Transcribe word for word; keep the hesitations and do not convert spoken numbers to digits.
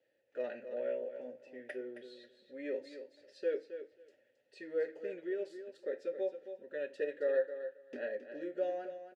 gotten oil onto those wheels. So to uh, clean the wheels, it's quite simple. We're going to take our uh, glue gun